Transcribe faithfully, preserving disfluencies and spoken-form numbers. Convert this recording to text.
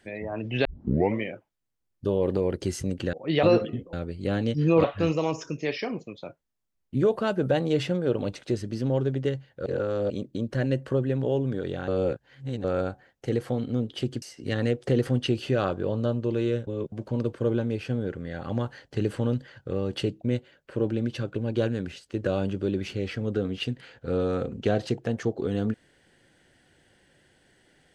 Ve yani düzen olmuyor. Doğru doğru kesinlikle. Ya da Anlıyorum abi. Yani sizin orada attığın zaman sıkıntı yaşıyor musun sen? yok abi ben yaşamıyorum açıkçası. Bizim orada bir de e, in- internet problemi olmuyor yani. E, e, telefonun çekip yani hep telefon çekiyor abi. Ondan dolayı e, bu konuda problem yaşamıyorum ya. Ama telefonun e, çekme problemi hiç aklıma gelmemişti. Daha önce böyle bir şey yaşamadığım için e, gerçekten çok önemli